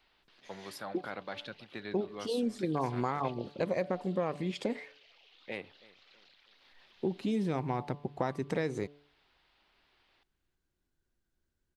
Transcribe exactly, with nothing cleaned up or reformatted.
Como você é um cara bastante O entendedor do assunto quinze aqui, sabe? normal é, é para comprar à vista, é? É. O quinze normal tá por quatro mil e trezentos.